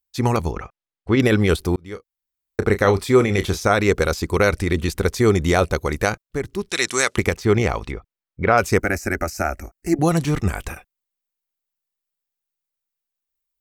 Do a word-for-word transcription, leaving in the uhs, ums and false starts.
lavoro. Qui nel mio studio, le precauzioni necessarie per assicurarti registrazioni di alta qualità per tutte le tue applicazioni audio. Grazie per essere passato e buona giornata.